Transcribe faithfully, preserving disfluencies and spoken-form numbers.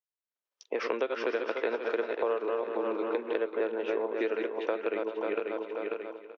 Шунда кеше рәхәтләнеп кереп карарлык бүгенге көн таләпләренә җавап бирерлек театр юк.